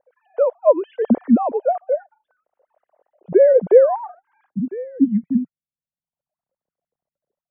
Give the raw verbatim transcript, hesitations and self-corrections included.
No published fantasy novels out there. There, there are. There you can